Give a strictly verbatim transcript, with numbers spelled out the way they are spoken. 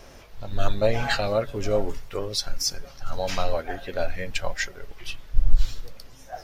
منبع این خبر کجا بود؟ درست حدس زدید، همان مقالهای که در هند چاپ شده بود.